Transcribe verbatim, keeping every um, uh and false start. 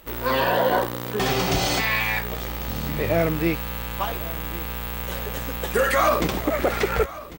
Hey, Adam D. Hi. Here it goes!